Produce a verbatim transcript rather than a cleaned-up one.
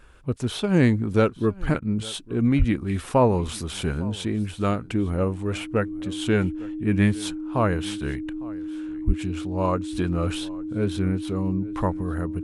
But the saying that repentance immediately follows the sin seems not to have respect to sin in its highest state, which is lodged in us as in its own proper habitation.